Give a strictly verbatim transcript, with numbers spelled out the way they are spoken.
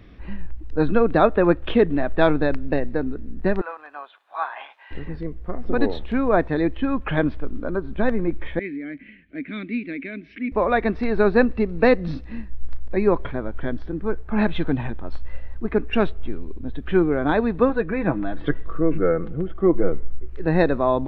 There's no doubt they were kidnapped out of their bed, and the devil only knows why. Doesn't seem possible. But it's true, I tell you, true, Cranston, and it's driving me crazy. I, I can't eat, I can't sleep. All I can see is those empty beds. You're clever, Cranston. Perhaps you can help us. We can trust you, Mister Kruger and I. We both agreed on that. Mister Kruger? Who's Kruger? The head of our